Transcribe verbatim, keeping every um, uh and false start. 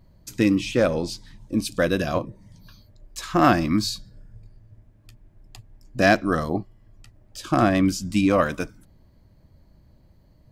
thin shells and spread it out, times that row times dr. The